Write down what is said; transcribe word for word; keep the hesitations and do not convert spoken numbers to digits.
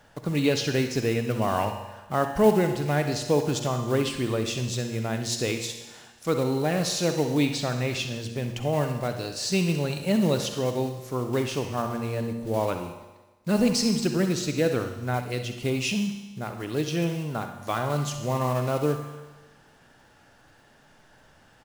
Welcome to Yesterday, Today, and Tomorrow. Our program tonight is focused on race relations in the United States. For the last several weeks, our nation has been torn by the seemingly endless struggle for racial harmony and equality. Nothing seems to bring us together, not education, not religion, not violence one on another.